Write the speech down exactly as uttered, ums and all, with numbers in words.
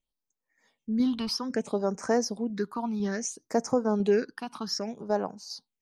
mille deux cent quatre-vingt-treize route de Cornillas, quatre-vingt-deux, quatre cents, Valence